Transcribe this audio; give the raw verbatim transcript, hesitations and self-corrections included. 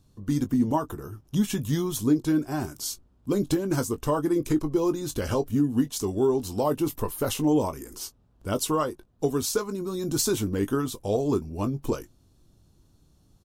B two B marketer, you should use LinkedIn ads. LinkedIn has the targeting capabilities to help you reach the world's largest professional audience. That's right, over seventy million decision makers all in one place.